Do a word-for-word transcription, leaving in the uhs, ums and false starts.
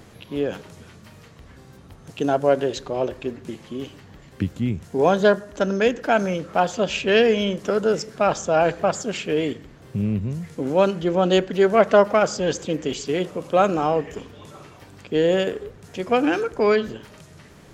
Aqui, ó. Aqui na porta da escola, aqui do Piqui. Piqui? O ônibus tá no meio do caminho, passa cheio em todas as passagens, passa cheio. Uhum. O Divonei podia botar o quatrocentos e trinta e seis pro Planalto, porque ficou a mesma coisa.